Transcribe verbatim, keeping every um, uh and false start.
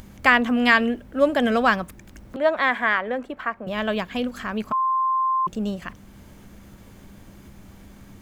การทำงานร่วมกันระหว่างกับเรื่องอาหารเรื่องที่พักอย่างเงี้ยเราอยากให้ลูกค้ามีความที่นี่ค่ะ